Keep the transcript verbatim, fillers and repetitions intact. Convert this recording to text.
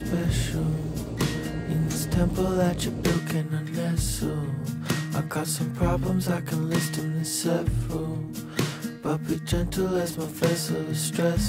special. In this temple that you built, can I nestle? I got some problems, I can list them in several, but be gentle as my vessel is stressful.